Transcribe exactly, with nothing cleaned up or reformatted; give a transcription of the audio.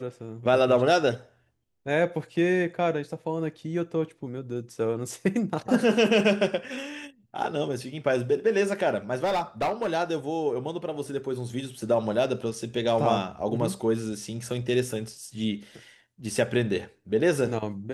dessa Vai lá dar uma inteligência. olhada? É, porque, cara, a gente tá falando aqui e eu tô tipo, meu Deus do céu, eu não sei nada. Ah, não, mas fique em paz. Be- Beleza, cara. Mas vai lá, dá uma olhada. Eu vou, eu mando pra você depois uns vídeos pra você dar uma olhada, pra você pegar uma, Tá. algumas Uhum. coisas assim que são interessantes de, de se aprender. Beleza? Não,